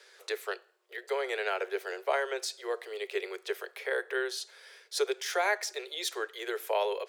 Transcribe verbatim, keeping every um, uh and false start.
different, you're going in and out of different environments, you are communicating with different characters. So the tracks in Eastward either follow a